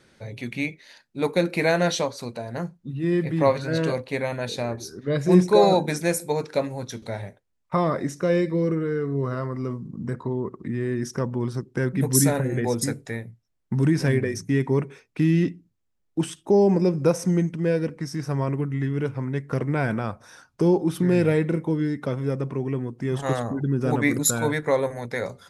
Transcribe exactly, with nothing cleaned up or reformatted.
है, क्योंकि लोकल किराना शॉप्स होता है ना, ये भी प्रोविजन है। स्टोर, किराना शॉप्स, वैसे इसका, उनको बिजनेस बहुत कम हो चुका है। हाँ इसका एक और वो है, मतलब देखो, ये इसका बोल सकते हैं कि बुरी साइड नुकसान है बोल इसकी। सकते हैं। बुरी साइड है हम्म। इसकी एक और, कि उसको मतलब दस मिनट में अगर किसी सामान को डिलीवर हमने करना है ना, तो उसमें हम्म। राइडर को भी काफी ज्यादा प्रॉब्लम होती है, उसको हाँ, स्पीड में वो जाना भी, पड़ता उसको है। भी प्रॉब्लम होते हैं।